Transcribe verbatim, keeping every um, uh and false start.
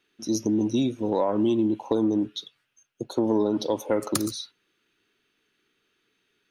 It is the medieval Armenian equivalent of Hercules.